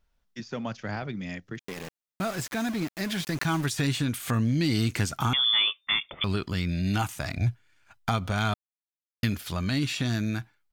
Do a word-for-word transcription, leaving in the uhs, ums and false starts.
you so much for having me. I appreciate it. Well, it's going to be an interesting conversation for me because I know absolutely nothing about inflammation,